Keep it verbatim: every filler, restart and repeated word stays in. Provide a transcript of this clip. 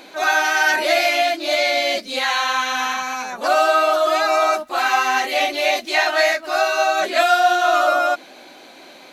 Парень идя, о, парень идя,